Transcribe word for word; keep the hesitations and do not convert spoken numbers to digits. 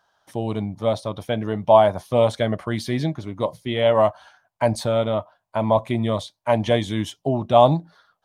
forward and versatile defender in by the first game of pre-season, because we've got Vieira and Turner and Marquinhos and Jesus all done.